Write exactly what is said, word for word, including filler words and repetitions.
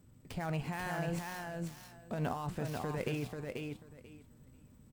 county has, county has an office an for, office the eight, for the eight